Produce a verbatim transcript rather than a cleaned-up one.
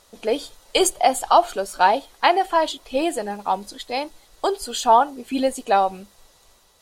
Eigentlich ist es aufschlussreich, eine falsche These in den Raum zu stellen und zu schauen, wie viele sie glauben.